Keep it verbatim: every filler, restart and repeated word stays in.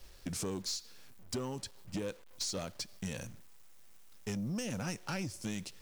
Folks, don't get sucked in. And man, I, I think